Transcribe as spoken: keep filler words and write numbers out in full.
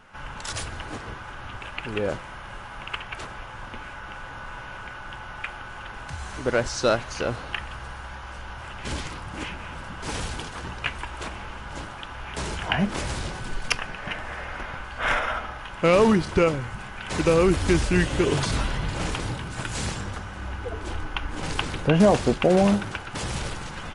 Yeah. But I suck, so. What? I always die, but I always get three kills. There's no football one?